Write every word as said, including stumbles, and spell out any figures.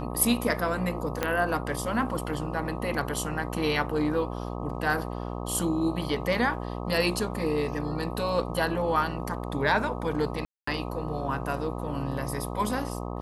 sí, que acaban de encontrar a la persona, pues presuntamente la persona que ha podido hurtar su billetera. Me ha dicho que de momento ya lo han capturado, pues lo tienen ahí como atado con las esposas